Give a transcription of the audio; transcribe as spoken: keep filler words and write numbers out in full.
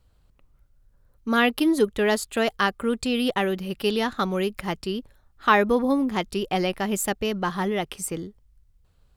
মাৰ্কিন যুক্তৰাষ্ট্ৰই আক্ৰোতিৰি আৰু ধেকেলীয়া সামৰিক ঘাটি সাৰ্বভৌম ঘাটি এলেকা হিচাপে বাহাল ৰাখিছিল।